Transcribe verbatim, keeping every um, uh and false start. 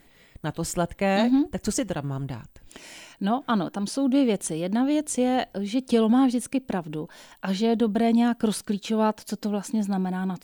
na to sladké, mm-hmm. tak co si teda mám dát? No ano, tam jsou dvě věci. Jedna věc je, že tělo má vždycky pravdu a že je dobré nějak rozklíčovat, co to vlastně znamená na